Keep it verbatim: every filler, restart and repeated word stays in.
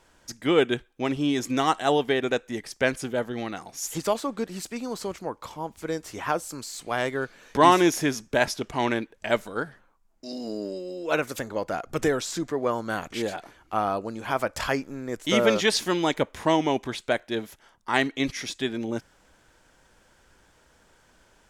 good when he is not elevated at the expense of everyone else. He's also good. He's speaking with so much more confidence. He has some swagger. Braun He's... is his best opponent ever. Ooh, I'd have to think about that. But they are super well matched. Yeah. Uh, when you have a Titan, it's the... Even just from like a promo perspective, I'm interested in listening.